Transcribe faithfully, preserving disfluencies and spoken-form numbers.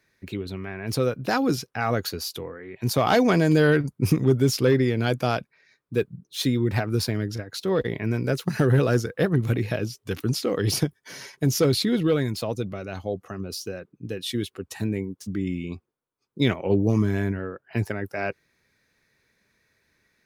he was a man. And so that, that was Alex's story. And so I went in there with this lady and I thought that she would have the same exact story. And then that's when I realized that everybody has different stories. And so she was really insulted by that whole premise that, that she was pretending to be, you know, a woman or anything like that.